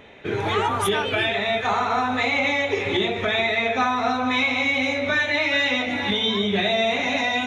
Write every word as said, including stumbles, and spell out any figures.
ये पैगाम ये पैगाम